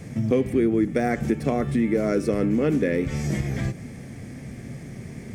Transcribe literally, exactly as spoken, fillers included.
Hopefully we'll be back to talk to you guys on Monday.